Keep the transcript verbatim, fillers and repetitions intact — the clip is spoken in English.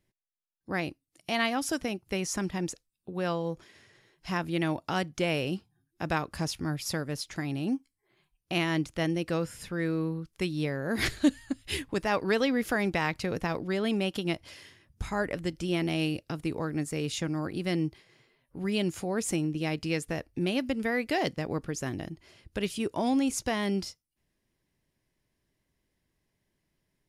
Right. And I also think they sometimes will have, you know, a day about customer service training, and then they go through the year without really referring back to it, without really making it part of the D N A of the organization, or even reinforcing the ideas that may have been very good that were presented. But if you only spend